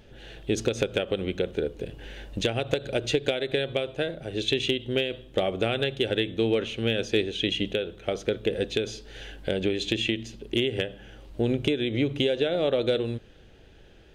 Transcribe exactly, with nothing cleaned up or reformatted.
इसका सत्यापन भी करते रहते हैं। जहाँ तक अच्छे कार्य की बात है, हिस्ट्री शीट में प्रावधान है कि हर एक दो वर्ष में ऐसे हिस्ट्री शीटर, खास करके एच एस जो हिस्ट्री शीट ए है, उनके रिव्यू किया जाए और अगर उन